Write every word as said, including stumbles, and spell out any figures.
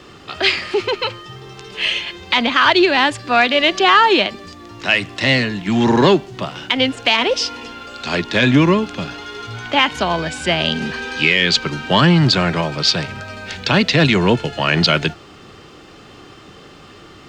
And how do you ask for it in Italian? Titel Europa. And in Spanish? Titel Europa. That's all the same. Yes, but wines aren't all the same. Titel Europa wines are the